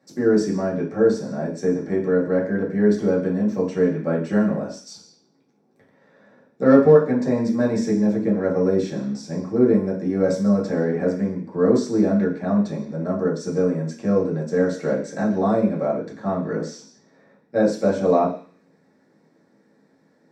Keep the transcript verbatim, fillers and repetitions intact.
conspiracy-minded person, I'd say the paper of record appears to have been infiltrated by journalists. The report contains many significant revelations, including that the U S military has been grossly undercounting the number of civilians killed in its airstrikes and lying about it to Congress, that special op-